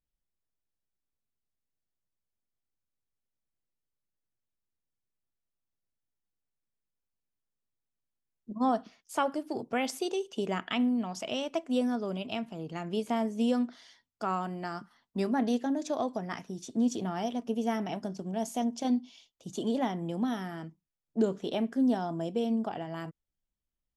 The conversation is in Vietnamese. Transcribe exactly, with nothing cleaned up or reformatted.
Đúng rồi, sau cái vụ Brexit ấy, thì là Anh nó sẽ tách riêng ra rồi nên em phải làm visa riêng. Còn à, nếu mà đi các nước châu Âu còn lại thì chị, như chị nói ấy, là cái visa mà em cần dùng là Schengen, thì chị nghĩ là nếu mà được thì em cứ nhờ mấy bên gọi là làm